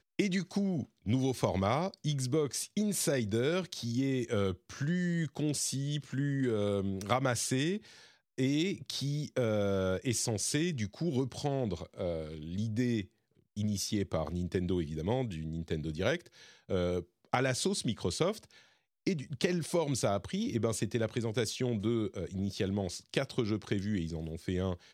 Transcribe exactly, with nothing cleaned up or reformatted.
Et du coup, nouveau format, Xbox Insider, qui est euh, plus concis, plus euh, ramassé, et qui euh, est censé, du coup, reprendre euh, l'idée initiée par Nintendo, évidemment, du Nintendo Direct, euh, à la sauce Microsoft. Et du, quelle forme ça a pris ? Eh ben, c'était la présentation de, euh, initialement, quatre jeux prévus, et ils en ont fait un